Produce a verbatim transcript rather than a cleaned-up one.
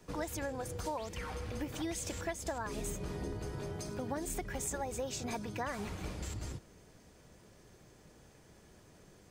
Glycerin was cold and refused to crystallize. But once the crystallization had begun,